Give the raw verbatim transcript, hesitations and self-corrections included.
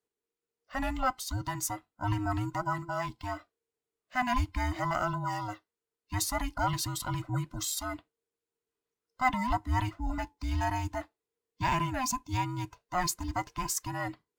Hänen lapsuutensa oli monin tavoin vaikea. Hän eli köyhällä alueella, jossa rikollisuus oli huipussaan. Kaduilla pyöri huumetiilereitä ja erinäiset jengit taistelivat keskenään